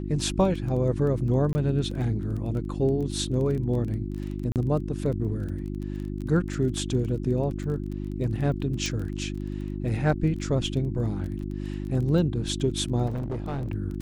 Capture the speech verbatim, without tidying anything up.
In spite, however, of Norman and his anger, on a cold, snowy morning in the month of February, Gertrude stood at the altar in Hampton Church, a happy, trusting bride, and Linda stood smiling behind her,